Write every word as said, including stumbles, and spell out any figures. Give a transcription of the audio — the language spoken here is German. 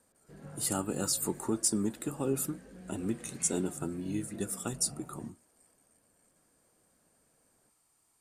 Ich habe erst vor kurzem mitgeholfen, ein Mitglied seiner Familie wieder frei zu bekommen.